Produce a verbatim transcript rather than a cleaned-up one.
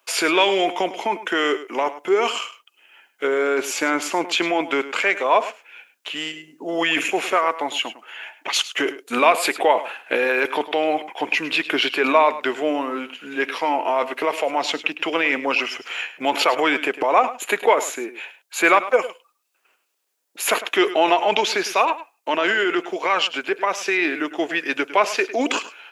C'est là où on comprend que la peur, euh, c'est un sentiment de très grave qui, où il faut faire attention. Parce que là, c'est quoi? euh, quand, on, quand tu me dis que j'étais là devant l'écran avec l'information qui tournait et moi, je, mon cerveau n'était pas là, c'était quoi? C'est, c'est la peur. Certes qu'on a endossé ça, on a eu le courage de dépasser le Covid et de passer outre,